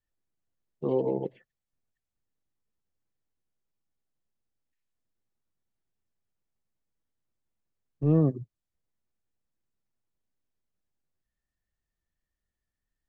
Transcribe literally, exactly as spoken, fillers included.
तो हम्म।